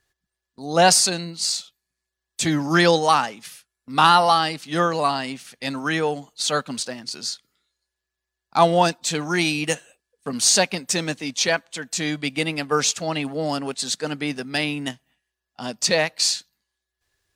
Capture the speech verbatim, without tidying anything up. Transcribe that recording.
lessons to real life, my life, your life, and real circumstances. I want to read from Second Timothy chapter two, beginning in verse twenty-one, which is going to be the main uh, text.